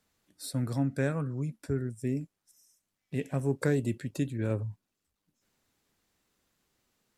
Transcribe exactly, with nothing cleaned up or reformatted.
Son grand-père, Louis Peulvey, est avocat et député du Havre.